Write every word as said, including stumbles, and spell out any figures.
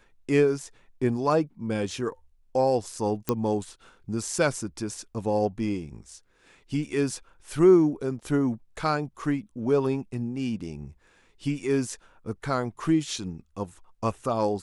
is in like measure also the most necessitous of all beings. He is through and through concrete willing and needing. He is a concretion of a thousand